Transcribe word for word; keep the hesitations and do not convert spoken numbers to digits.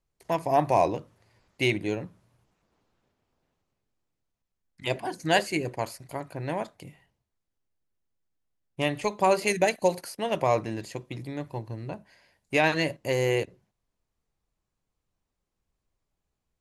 falan pahalı diyebiliyorum. Yaparsın, her şeyi yaparsın kanka, ne var ki? Yani çok pahalı şeydi. Belki koltuk kısmına da pahalı değildir. Çok bilgim yok o konuda. Yani e,